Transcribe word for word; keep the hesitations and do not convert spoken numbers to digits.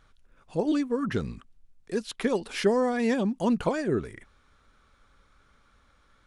Holy Virgin, it's kilt, sure I am, entirely.